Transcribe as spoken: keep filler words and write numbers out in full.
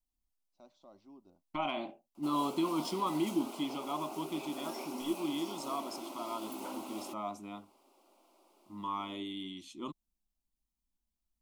Você acha que isso ajuda? Cara, não, eu, tenho, eu tinha um amigo que jogava poker direto comigo e ele usava essas paradas do Poker Stars, né? Mas eu